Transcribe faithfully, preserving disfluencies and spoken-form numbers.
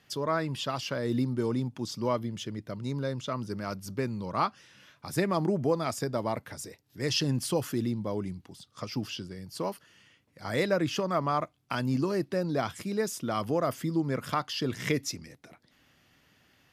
צהריים, שעה שהאלים באולימפוס לא אוהבים שמתאמנים להם שם, זה מעצבן נורא. אז הם אמרו, בוא נעשה דבר כזה. ויש אינסוף אלים באולימפוס, חשוב שזה אינסוף. האל הראשון אמר, אני לא אתן לאכילס לעבור אפילו מרחק של חצי מטר.